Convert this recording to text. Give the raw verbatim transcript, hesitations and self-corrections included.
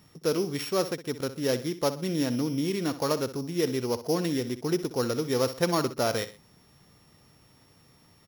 ಭಕ್ತರು ವಿಶ್ವಾಸಕ್ಕೆ ಪ್ರತಿಯಾಗಿ ಪದ್ಮಿನಿಯನ್ನು ನೀರಿನ ಕೊಳದ ತುದಿಯಲ್ಲಿರುವ ಕೋಣೆಯಲ್ಲಿ ಕುಳಿತುಕೊಳ್ಳಲು ವ್ಯವಸ್ಥೆ ಮಾಡುತ್ತಾರೆ.